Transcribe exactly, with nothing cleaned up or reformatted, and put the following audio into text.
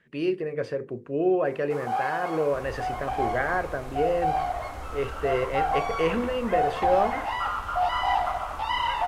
tienen que hacer pupú, hay que alimentarlo, necesitan jugar también. Este, es, es una inversión